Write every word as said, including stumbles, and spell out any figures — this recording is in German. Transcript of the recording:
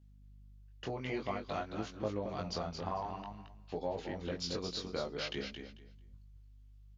Toni reibt einen Luftballon an seinen Haaren, worauf ihm letztere zu Berge stehen.